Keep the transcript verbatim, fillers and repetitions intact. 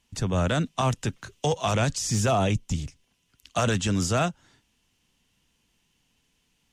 itibaren artık o araç size ait değil. Aracınıza